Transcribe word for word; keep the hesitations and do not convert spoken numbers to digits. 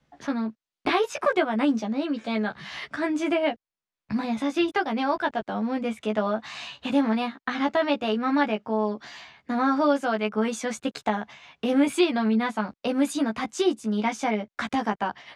その大事故ではないんじゃないみたいな感じで、まあ優しい人がね多かったとは思うんですけど、いやでもね改めて今までこう生放送でご一緒してきた エムシー の皆さん、 エムシー の立ち位置にいらっしゃる方々